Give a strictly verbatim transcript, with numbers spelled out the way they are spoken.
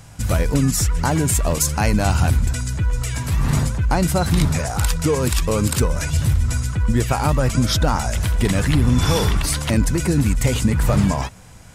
Bei uns alles aus einer Hand. Einfach Liebherr, durch und durch. Wir verarbeiten Stahl, generieren Codes, entwickeln die Technik von morgen.